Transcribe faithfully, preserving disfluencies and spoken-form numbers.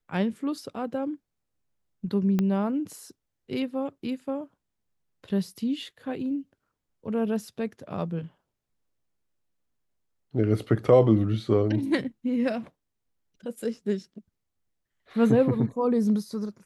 Einfluss Adam, Dominanz Eva, Eva, Prestige Kain oder Respekt Abel? Nee, respektabel, würde ich sagen. Ja, tatsächlich. Ich war selber beim Vorlesen bis zur dritten